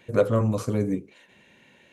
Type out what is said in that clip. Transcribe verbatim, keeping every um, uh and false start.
الافلام المصريه دي.